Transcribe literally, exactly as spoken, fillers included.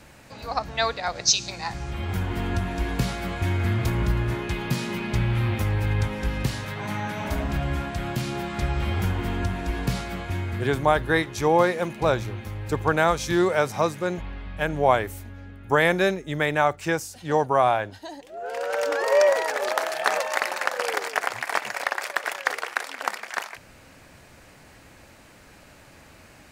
You will have no doubt achieving that. It is my great joy and pleasure to pronounce you as husband and wife. Brandon, you may now kiss your bride.